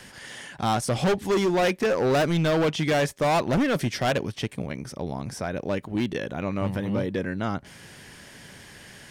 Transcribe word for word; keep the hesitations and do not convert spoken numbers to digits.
Uh, so hopefully you liked it. Let me know what you guys thought. Let me know if you tried it with chicken wings alongside it like we did. I don't know mm-hmm. if anybody did or not.